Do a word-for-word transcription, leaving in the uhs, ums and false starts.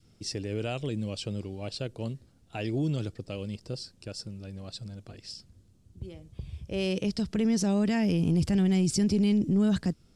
y celebrar la innovación uruguaya con algunos de los protagonistas que hacen la innovación en el país. Bien, eh, estos premios ahora, eh, en esta novena edición, tienen nuevas categorías.